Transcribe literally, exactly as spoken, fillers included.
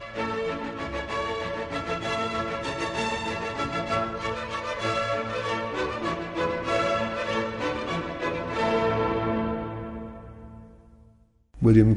William